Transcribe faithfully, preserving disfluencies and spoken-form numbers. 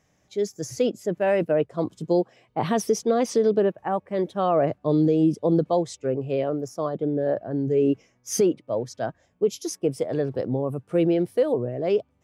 The seats are very, very comfortable. It has this nice little bit of Alcantara on the on the bolstering here on the side and the and the seat bolster, which just gives it a little bit more of a premium feel, really.